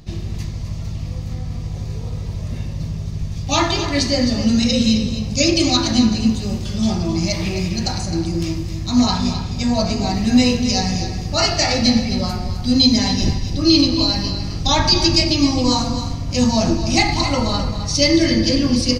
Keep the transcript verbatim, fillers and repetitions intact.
Party president jong nume hi kei dinga adim ding chu khlo no he he la ta san diu ni ama hi e ho dinga nume ti a hi hoi ta idin piwa tuni na hi tuni ni ko ani party ticket ni mo wa e hol he phalo wa central in gelung se